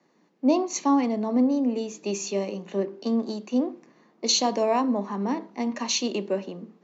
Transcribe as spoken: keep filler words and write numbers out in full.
Names found in The nominees' list This Year include Ying E Ding Isadhora Mohamed and Khalil Ibrahim